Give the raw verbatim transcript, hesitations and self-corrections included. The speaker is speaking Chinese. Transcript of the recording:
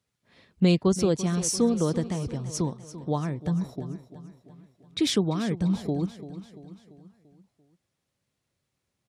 美国作家梭罗的代表作《瓦尔登湖》，这是瓦尔登湖。